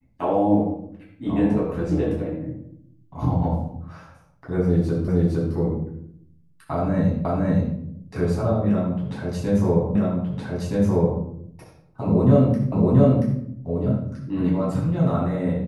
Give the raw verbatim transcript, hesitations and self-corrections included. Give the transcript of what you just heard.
어, 이벤트가, 어, 그런 그래서, 이벤트가 있네. 어, 그래서 이제 또 이제 또 아내, 아내 될 사람이랑 또 잘 지내서, 이랑 또 잘 지내서 한 오 년, 한 오 년, 오 년? 아니고 한 음, 삼 년 안에